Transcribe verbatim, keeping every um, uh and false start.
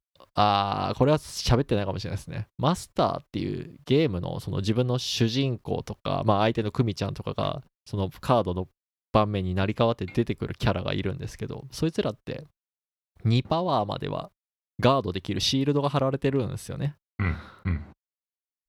あーこれは喋ってないかもしれないですね。マスターっていうゲームのその自分の主人公とか、まあ相手のクミちゃんとかがそのカードの盤面に成り代わって出てくるキャラがいるんですけど、そいつらってにパワーまではガードできるシールドが貼られてるんですよね。うんうん、